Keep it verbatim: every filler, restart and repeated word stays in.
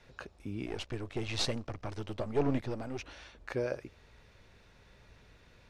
i espero que hi hagi seny per part de tothom. Jo l'únic que demano és que